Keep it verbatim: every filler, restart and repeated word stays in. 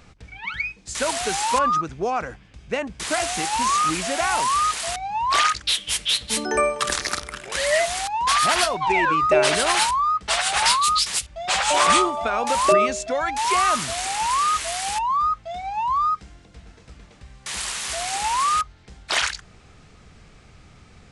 Soak the sponge with water, then press it to squeeze it out. Hello, baby dino. You found the prehistoric gem.